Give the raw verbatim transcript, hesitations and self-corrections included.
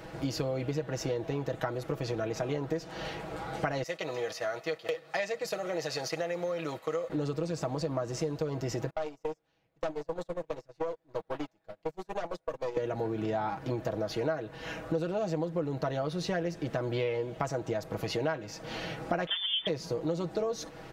y soy vicepresidente de Intercambios Profesionales Salientes para E S E C en la Universidad de Antioquia. E S E C es una organización sin ánimo de lucro. Nosotros estamos en más de ciento veintisiete países y también somos una organización no política que funcionamos por medio de la movilidad internacional. Nosotros hacemos voluntariados sociales y también pasantías profesionales. Para esto, nosotros